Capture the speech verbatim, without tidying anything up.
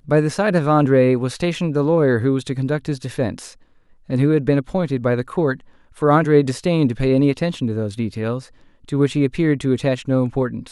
By the side of André was stationed the lawyer who was to conduct his defense, and who had been appointed by the court, for André disdained to pay any attention to those details, to which he appeared to attach no importance.